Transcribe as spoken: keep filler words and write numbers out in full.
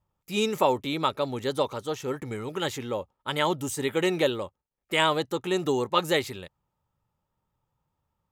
तीन फावटीं म्हाका म्हज्या जोखाचो शर्ट मेळूंक नाशिल्लो आनी हांव दुसरेकडेन गेल्लों. तें हांवें तकलेंत दवरपाक जाय आशिल्लें.